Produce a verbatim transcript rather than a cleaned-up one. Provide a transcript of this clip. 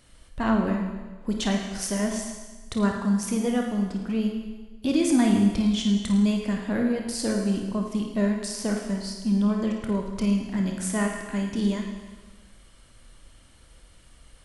power, which I possess to a considerable degree, it is my intention to make a hurried survey of the Earth's surface in order to obtain an exact idea